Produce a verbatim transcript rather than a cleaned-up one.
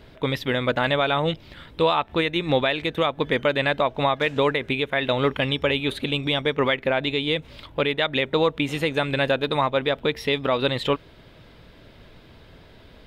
आपको मैं इस वीडियो में बताने वाला हूं। तो आपको यदि मोबाइल के थ्रू आपको पेपर देना है तो आपको वहां पे डॉट एपीके फाइल डाउनलोड करनी पड़ेगी, उसकी लिंक भी यहां पे प्रोवाइड करा दी गई है। और यदि आप लैपटॉप और पीसी से एग्जाम देना चाहते हैं तो वहाँ पर भी आपको एक सेफ ब्राउज़र इंस्टॉल